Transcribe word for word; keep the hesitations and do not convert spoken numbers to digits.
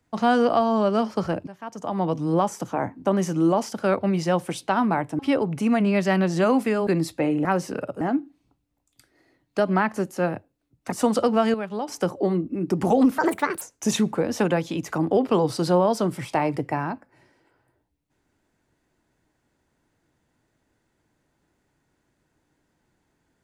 Dan gaat het allemaal wat lastiger. Dan gaat het allemaal wat lastiger. Dan is het lastiger om jezelf verstaanbaar te maken. Op die manier zijn er zoveel kunnen spelen. Nou, hè? Dat maakt het uh, soms ook wel heel erg lastig om de bron van het kwaad te zoeken, zodat je iets kan oplossen, zoals een verstijfde kaak.